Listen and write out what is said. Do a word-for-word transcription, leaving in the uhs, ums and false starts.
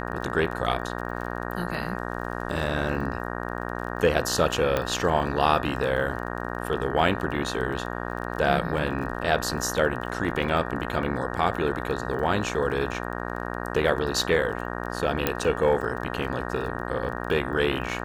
with the grape crops. Okay. And they had such a strong lobby there for the wine producers that mm-hmm. when absinthe started creeping up and becoming more popular because of the wine shortage, they got really scared. So, I mean, it took over. It became like the uh, big rage